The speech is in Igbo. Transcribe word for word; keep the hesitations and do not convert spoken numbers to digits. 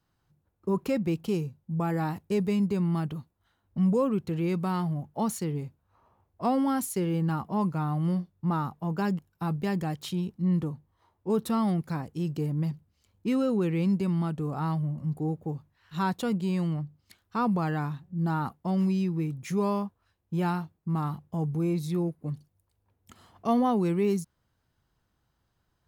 Oke bekee gbara ebe ndị mmadụ. Mgbe o rutere ebe ahụ, ọ sịrị, ọnwa sịrị na ọ ga-anwụ ma ọ ga-abịaghachi ndụ, otu ahụ ka ị ga-eme. Iwe were ndị mmadụ ahụ nke ukwuu. Ha achọghị ịnwụ. Ha gbara na ọnwa iwe jụọ ya ma ọ bụ eziokwu. Ọnwa were